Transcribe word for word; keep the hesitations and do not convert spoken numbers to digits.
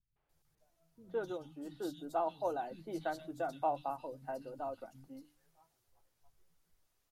这种局势直到后来稷山之战爆发后才得到转机。